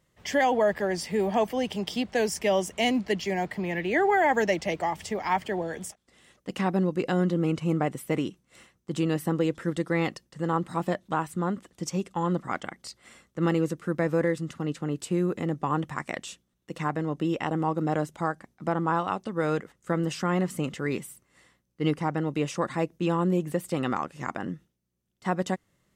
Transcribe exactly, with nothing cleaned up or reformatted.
trail workers who hopefully can keep those skills in the Juneau community or wherever they take off to afterwards. The cabin will be owned and maintained by the city. The Juneau Assembly approved a grant to the nonprofit last month to take on the project. The money was approved by voters in twenty twenty-two in a bond package. The cabin will be at Amalgam Meadows Park, about a mile out the road from the Shrine of Saint Therese. The new cabin will be a short hike beyond the existing Amalgam cabin. Tabitha